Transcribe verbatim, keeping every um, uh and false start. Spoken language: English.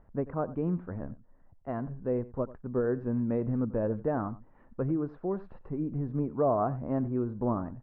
They caught game for him, and they plucked the birds and made him a bed of down. But he was forced to eat his meat raw, and he was blind.